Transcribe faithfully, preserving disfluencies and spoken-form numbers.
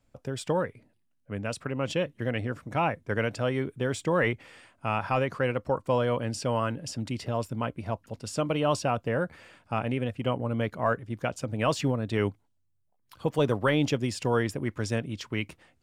their story. I mean, that's pretty much it. You're going to hear from Kai. They're going to tell you their story, uh, how they created a portfolio and so on, some details that might be helpful to somebody else out there. Uh, and even if you don't want to make art, if you've got something else you want to do, hopefully the range of these stories that we present each week